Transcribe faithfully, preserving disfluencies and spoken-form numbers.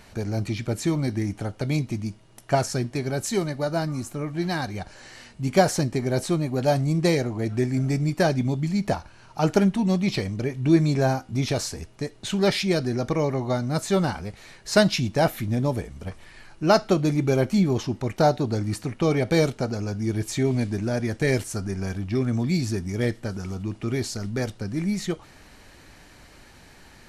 per l'anticipazione dei trattamenti di cassa integrazione guadagni straordinaria, di cassa integrazione guadagni in deroga e dell'indennità di mobilità al trentuno dicembre duemiladiciassette, sulla scia della proroga nazionale sancita a fine novembre. L'atto deliberativo, supportato dall'istruttoria aperta dalla direzione dell'area terza della Regione Molise, diretta dalla dottoressa Alberta De Lisio,